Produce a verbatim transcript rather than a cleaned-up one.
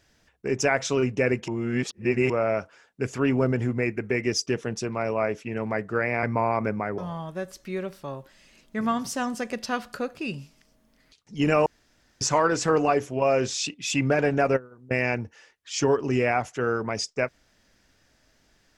It's actually dedicated to uh, the three women who made the biggest difference in my life. You know, my grandmom and my wife. Oh, that's beautiful. Your mom sounds like a tough cookie. You know, as hard as her life was, she, she met another man shortly after my step.